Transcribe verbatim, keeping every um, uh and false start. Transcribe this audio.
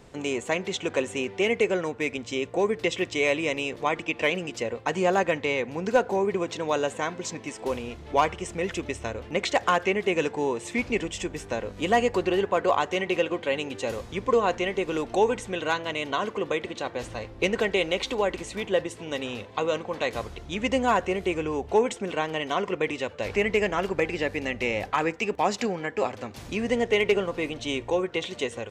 మంది సైంటిస్టులు కలిసి తేనెటీగలను ఉపయోగించి కోవిడ్ టెస్టులు చేయాలి అని వాటికి ట్రైనింగ్ ఇచ్చారు. అది ఎలాగంటే ముందుగా కోవిడ్ వచ్చిన వాళ్ళ శాంపిల్స్ ని తీసుకొని వాటికి స్మెల్ చూపిస్తారు. నెక్స్ట్ ఆ తేనెటీగలకు స్వీట్ ని రుచి చూపిస్తారు. ఇలాగే కొద్ది రోజుల పాటు ఆ తేనెటీగలకు ట్రైనింగ్ ఇచ్చారు. ఇప్పుడు ఆ తేనెటీగలు కోవిడ్ స్మెల్ రాగానే నాలుకలు బయటకు చాపేస్తాయి. ఎందుకంటే నెక్స్ట్ వాటికి స్వీట్ లభిస్తుందని అవి అనుకుంటాయి కాబట్టి. ఈ విధంగా ఆ తేనెటీగలు కోవిడ్ స్మెల్ రాగానే నాలుకలు బయటికి చాపుతాయి. తేనెటీగ నాలుగు బయటికి చాపిందంటే ఆ వ్యక్తికి పాజిటివ్ ఉన్నట్టు అర్థం. ఈ విధంగా తేనెటీగలను ఉపయోగించి కోవిడ్ టెస్టులు చేశారు.